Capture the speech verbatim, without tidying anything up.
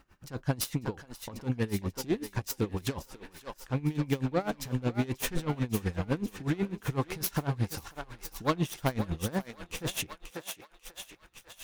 착한 신곡 어떤 매력일지 같이 들어보죠. 강민경과 잔나비의 최정훈이 노래하는 우린 그렇게 사랑해서. 원슈타인의 노래 캐시.